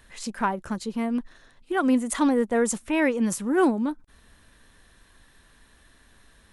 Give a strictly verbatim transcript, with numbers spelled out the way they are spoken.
she cried, clenching him. You don't mean to tell me that there is a fairy in this room?